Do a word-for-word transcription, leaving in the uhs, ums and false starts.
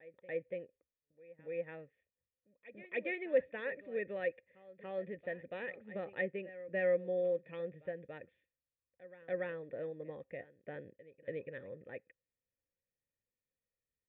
I think we have. I don't think we're stacked with like talented centre backs, but I think there are more talented centre backs around and on the market than Inigo Allen. Like,